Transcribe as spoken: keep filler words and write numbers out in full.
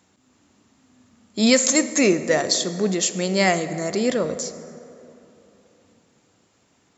если ты дальше будешь меня игнорировать